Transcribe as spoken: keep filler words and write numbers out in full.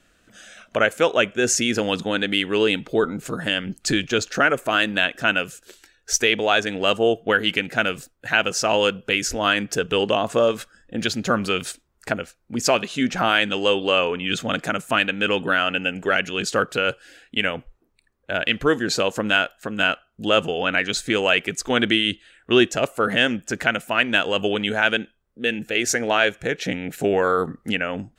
But I felt like this season was going to be really important for him to just try to find that kind of stabilizing level where he can kind of have a solid baseline to build off of. And just in terms of kind of, we saw the huge high and the low low, and you just want to kind of find a middle ground and then gradually start to, you know, uh, improve yourself from that, from that level. And I just feel like it's going to be really tough for him to kind of find that level when you haven't been facing live pitching for, you know,